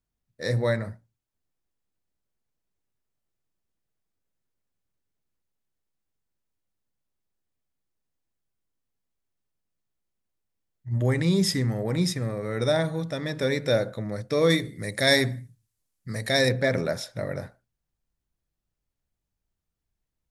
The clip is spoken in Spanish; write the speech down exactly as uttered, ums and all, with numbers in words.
Es bueno. Buenísimo, buenísimo. De verdad, justamente ahorita como estoy, me cae, me cae de perlas, la verdad.